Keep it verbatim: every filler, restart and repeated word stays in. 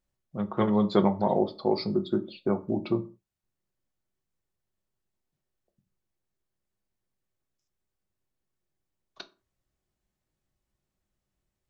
Dann können wir uns ja nochmal austauschen bezüglich der Route.